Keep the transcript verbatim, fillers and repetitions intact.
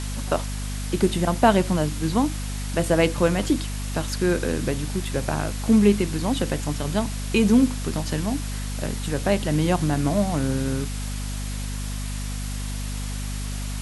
porte et que tu viens pas répondre à ce besoin, bah, ça va être problématique parce que euh, bah, du coup tu vas pas combler tes besoins, tu vas pas te sentir bien et donc potentiellement euh, tu vas pas être la meilleure maman euh,